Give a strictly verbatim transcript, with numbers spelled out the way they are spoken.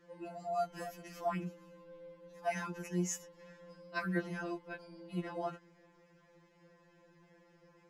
we will work perfectly fine. I hope, at least. I really hope, and you know what?